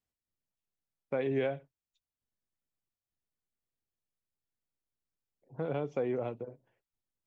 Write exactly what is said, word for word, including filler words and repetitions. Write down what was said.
सही है। सही बात है।